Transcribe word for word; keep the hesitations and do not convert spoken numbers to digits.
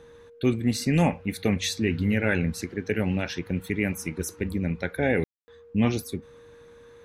Тут внесено, и в том числе генеральным секретарем нашей конференции господином Токаевым, множество